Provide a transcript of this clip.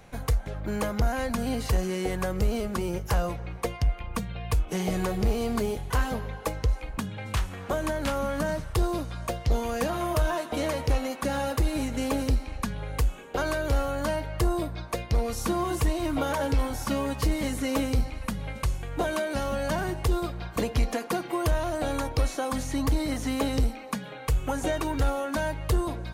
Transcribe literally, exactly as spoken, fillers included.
namaanisha yeye na mimi au yeye na mimi au mana naona tu moyo wake kanikabidhi mana naona tu nusu zima nusu chizi mana naona tu nikitaka kulala nakosa usingizi mwenzetu naona tu